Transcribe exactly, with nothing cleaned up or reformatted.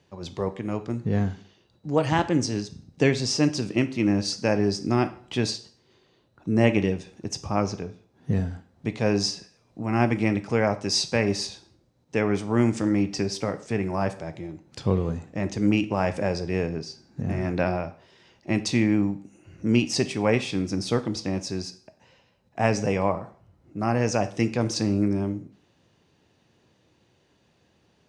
I was broken open. Yeah. What happens is there's a sense of emptiness that is not just negative, it's positive. Yeah. Because when I began to clear out this space, there was room for me to start fitting life back in. Totally. And to meet life as it is. Yeah. And uh, and to meet situations and circumstances as they are. Not as I think I'm seeing them.